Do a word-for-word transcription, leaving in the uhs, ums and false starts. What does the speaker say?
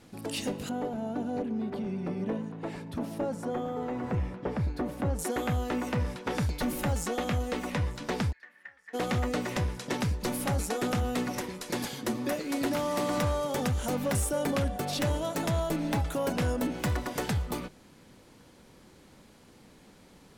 که پر میگیره تو فضای تو فضای تو فضای تو فضای به اینا حواسم رو جمع میکنم